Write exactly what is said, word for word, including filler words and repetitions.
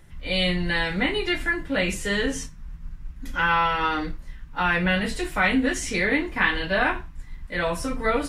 in uh, many different places. Um, I managed to find this here in Canada. It also grows